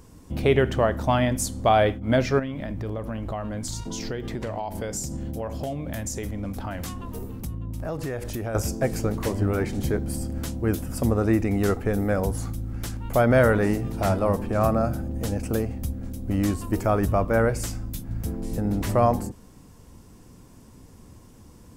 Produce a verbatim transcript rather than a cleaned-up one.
Cater to our clients by measuring and delivering garments straight to their office or home and saving them time. L G F G has excellent quality relationships with some of the leading European mills, primarily uh, Loro Piana in Italy. We use Vitali Barberis in France.